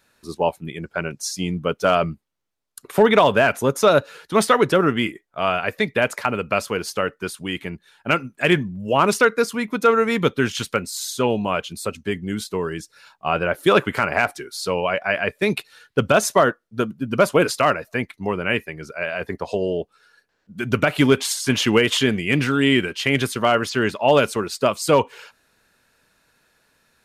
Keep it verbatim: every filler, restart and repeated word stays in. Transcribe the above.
as well from the independent scene. But um, before we get all that, let's uh, do you want to start with W W E? Uh, I think that's kind of the best way to start this week. And and I, I didn't want to start this week with W W E, but there's just been so much and such big news stories uh, that I feel like we kind of have to. So I, I, I think the best part, the the best way to start, I think more than anything, is I, I think the whole the, the Becky Lynch situation, the injury, the change at Survivor Series, all that sort of stuff. So